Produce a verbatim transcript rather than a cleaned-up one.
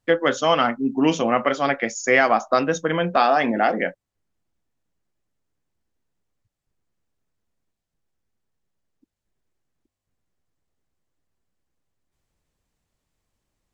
persona, incluso una persona que sea bastante experimentada en el área.